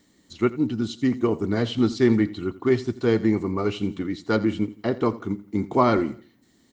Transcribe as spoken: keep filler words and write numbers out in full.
It's written to the Speaker of the National Assembly to request the tabling of a motion to establish an ad hoc inquiry